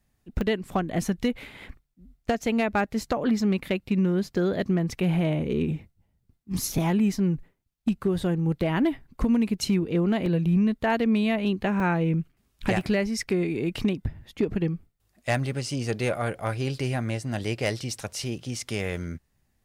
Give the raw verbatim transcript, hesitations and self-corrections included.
på den front. Altså det, der tænker jeg bare, at det står ligesom ikke rigtig noget sted, at man skal have øh, særlige sådan, i går så en moderne kommunikative evner eller lignende. Der er det mere en, der har, øh, har ja. de klassiske øh, knep styr på dem. Jamen det er præcis, og, det, og, og hele det her med sådan at lægge alle de strategiske... Øh,